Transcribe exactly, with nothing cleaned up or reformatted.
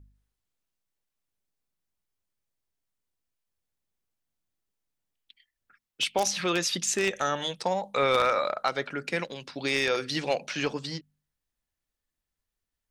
Je pense qu'il faudrait se fixer un montant euh, avec lequel on pourrait euh, vivre en plusieurs vies